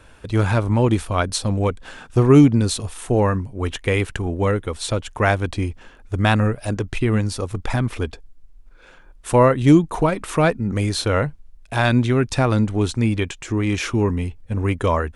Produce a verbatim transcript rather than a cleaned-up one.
You have modified somewhat the rudeness of form which gave to a work of such gravity the manner and appearance of a pamphlet. For you quite frightened me, sir, and your talent was needed to reassure me in regard